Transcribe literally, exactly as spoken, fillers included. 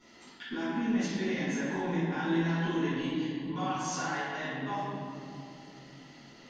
La prima esperienza come allenatore di Burnside ebb.